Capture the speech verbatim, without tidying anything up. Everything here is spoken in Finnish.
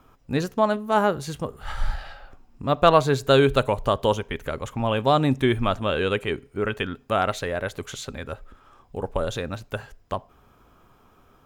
Niin sit mä olin vähän, siis mä, mä pelasin sitä yhtä kohtaa tosi pitkään, koska mä olin vaan niin tyhmä, että mä jotenkin yritin väärässä järjestyksessä niitä urpoja siinä sitten tappaa.